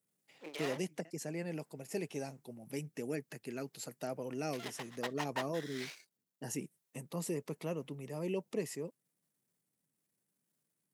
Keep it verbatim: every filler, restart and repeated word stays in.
Pero de estas que salían en los comerciales que daban como veinte vueltas, que el auto saltaba para un lado, que se doblaba para otro, y así. Entonces después, claro, tú mirabas los precios